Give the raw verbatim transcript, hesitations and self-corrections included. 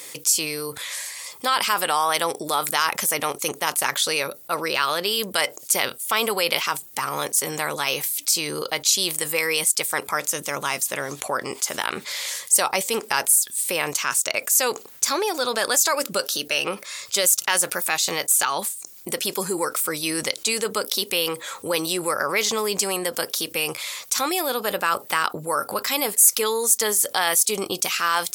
to not have it all. I don't love that because I don't think that's actually a, a reality, but to find a way to have balance in their life to achieve the various different parts of their lives that are important to them. So I think that's fantastic. So tell me a little bit, let's start with bookkeeping, just as a profession itself. The people who work for you that do the bookkeeping, when you were originally doing the bookkeeping. Tell me a little bit about that work. What kind of skills does a student need to have